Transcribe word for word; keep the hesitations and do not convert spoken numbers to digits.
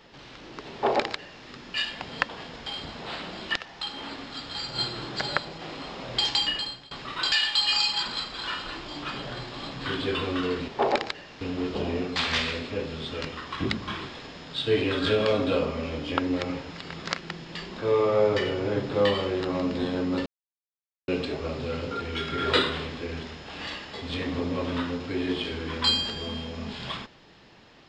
所以这样的人们，个个样的么，这个的这个的，人们我们不必去。